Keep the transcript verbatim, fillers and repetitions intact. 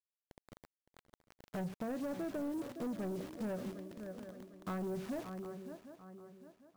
Press third rubber band and bring it through. On your hip, on your hip, on your hip.